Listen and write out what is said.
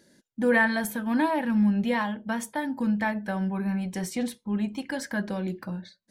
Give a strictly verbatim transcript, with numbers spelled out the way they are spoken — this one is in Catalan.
Durant la Segona Guerra Mundial va estar en contacte amb organitzacions polítiques catòliques.